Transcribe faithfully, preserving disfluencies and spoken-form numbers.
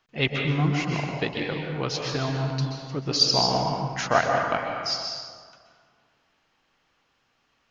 A promotional video was filmed for the song Trilobites.